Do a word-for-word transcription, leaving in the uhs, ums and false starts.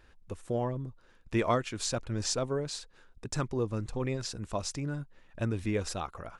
the Forum, the Arch of Septimus Severus, the Temple of Antonius and Faustina, and the Via Sacra.